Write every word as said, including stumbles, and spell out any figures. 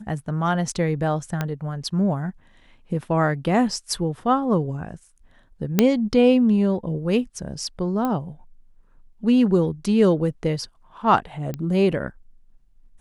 as the monastery bell sounded once more, "if our guests will follow us, the midday meal awaits us below. We will deal with this hothead later."